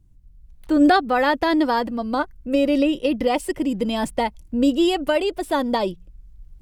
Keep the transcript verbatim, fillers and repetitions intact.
तुं'दा बड़ा धन्नवाद, मम्मा! मेरे लेई एह् ड्रैस्स खरीदने आस्तै। मिगी एह् बड़ी पसंद आई।